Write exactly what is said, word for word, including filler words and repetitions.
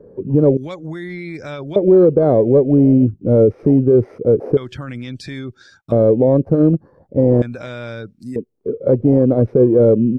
you know, what we uh, what, what we're about, what we uh, see this uh, show turning into uh, long term. And uh, again, I say. Um,